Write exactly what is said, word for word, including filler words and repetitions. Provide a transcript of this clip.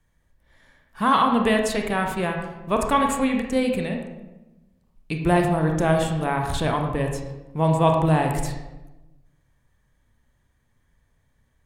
Ha Annabeth, zei Cavia, wat kan ik voor je betekenen? Ik blijf maar weer thuis vandaag, zei Annabeth, want wat blijkt?